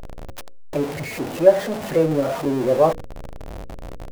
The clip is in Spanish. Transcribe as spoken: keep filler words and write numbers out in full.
El prestigioso Premio Louis de Box